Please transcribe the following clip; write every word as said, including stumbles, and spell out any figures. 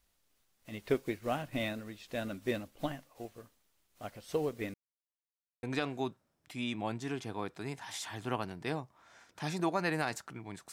And he took his right hand and reached down and bent a plant over like a soybean. 냉장고 뒤 먼지를 제거했더니 다시 잘 돌아갔는데요. 다시 녹아내리는 아이스크림을 보니